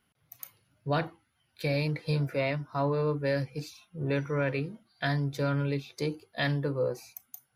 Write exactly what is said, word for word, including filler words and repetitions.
What gained him fame, however, were his literary and journalistic endeavors.